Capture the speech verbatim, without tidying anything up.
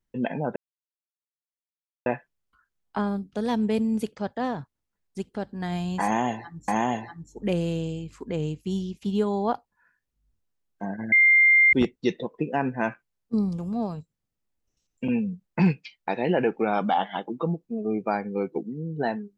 Bên mảng nào ta? Ờ, tớ làm bên dịch thuật á, dịch thuật này xong rồi À, làm phụ à, làm phụ đề phụ đề vi video á. à, Việt dịch thuật tiếng Anh hả? Ừ, đúng rồi. Ừ. Hải thấy là được là bạn Hải cũng có một người vài người cũng làm